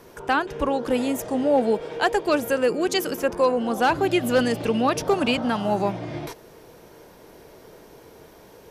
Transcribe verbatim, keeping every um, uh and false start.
диктант про українську мову, а також взяли участь у святковому заході «Дзвени струмочком. Рідна мова».